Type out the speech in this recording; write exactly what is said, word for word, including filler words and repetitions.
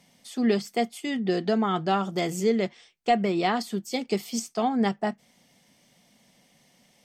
Sous le statut de demandeur d'asile, Cabella soutient que Fiston n'a pas